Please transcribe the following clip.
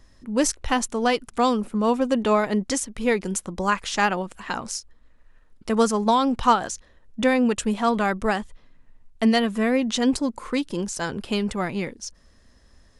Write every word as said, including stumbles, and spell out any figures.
whisked past the light thrown from over the door and disappeared against the black shadow of the house. There was a long pause, during which we held our breath, and then a very gentle creaking sound came to our ears.